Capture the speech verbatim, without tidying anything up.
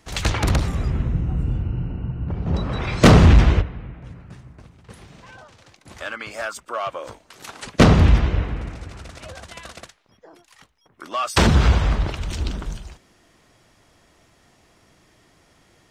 Enemy has Bravo. We lost it.